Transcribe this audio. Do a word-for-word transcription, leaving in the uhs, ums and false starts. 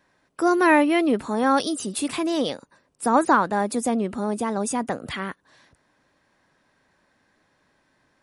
哥们儿约女朋友一起去看电影，早早的就在女朋友家楼下等他。